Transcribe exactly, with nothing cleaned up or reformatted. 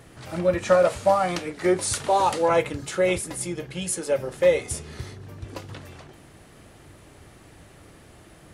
I'm going to try to find a good spot where I can trace and see the pieces of her face.